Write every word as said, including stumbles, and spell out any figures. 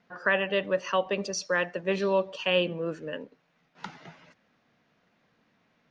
credited with helping to spread the visual kei movement.